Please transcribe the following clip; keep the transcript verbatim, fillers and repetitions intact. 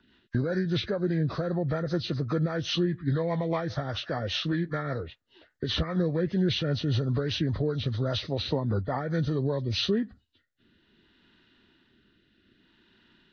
You ready to discover the incredible benefits of a good night's sleep? You know I'm a life hacks guy. Sleep matters. It's time to awaken your senses and embrace the importance of restful slumber. Dive into the world of sleep